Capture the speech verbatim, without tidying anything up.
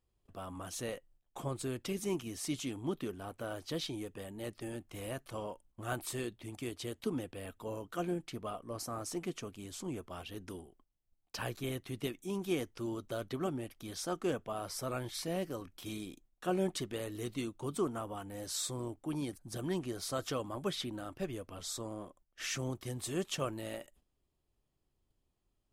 Mase Konzo Tezingi Siju Mutu Lada Jashin Yebe Nedun Deto Ngansu Dungyo Je Tumebe Go Galun Tiba Losan Sinkechoki Sun Yeba Redu. Tage Tudeb Inge to the development ki Sagoba Saran Segal ki Galun Tibe Ledu Gozu Nawane Sun Kuni Zamlingi Sacho Mamboshina Pebyoba Sun Shun Tenzu Chone